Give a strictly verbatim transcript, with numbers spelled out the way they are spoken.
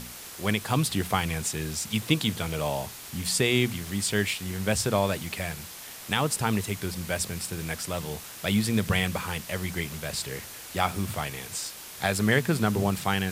when it comes to your finances, you think you've done it all. You've saved, you've researched, and you've invested all that you can. Now it's time to take those investments to the next level by using the brand behind every great investor, Yahoo Finance. As America's number one finance